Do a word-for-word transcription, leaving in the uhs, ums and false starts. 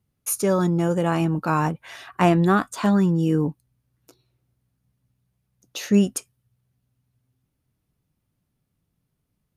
still and know that I am God. I am not telling you treat